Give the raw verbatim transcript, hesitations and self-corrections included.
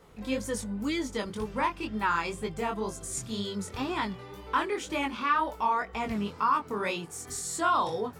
gives us wisdom to recognize the devil's schemes and understand how our enemy operates so